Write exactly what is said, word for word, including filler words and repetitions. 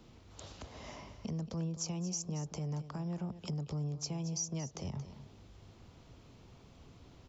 Инопланетяне, снятые на камеру. Инопланетяне, снятые.